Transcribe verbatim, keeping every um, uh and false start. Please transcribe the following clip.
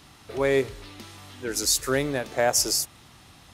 Way there's a string that passes